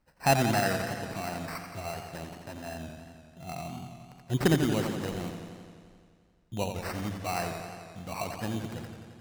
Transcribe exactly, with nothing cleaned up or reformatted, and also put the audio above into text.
having Mario a couple times, uh, I think, and then um, and Timothy wasn't really well received by the husband because